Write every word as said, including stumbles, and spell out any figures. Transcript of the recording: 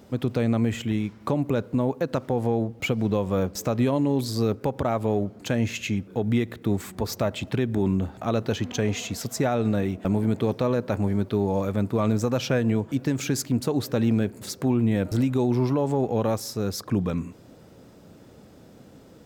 My tutaj na myśli kompletną, etapową przebudowę stadionu z poprawą części obiektów w postaci trybun, ale też i części socjalnej. Mówimy tu o toaletach, mówimy tu o ewentualnym zadaszeniu i tym wszystkim, co ustalimy wspólnie z Ligą Żużlową oraz z klubem.